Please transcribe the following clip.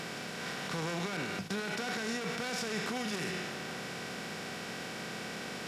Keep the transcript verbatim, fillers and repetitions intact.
Kwa sababu gani? Tunataka hiyo pesa ikuje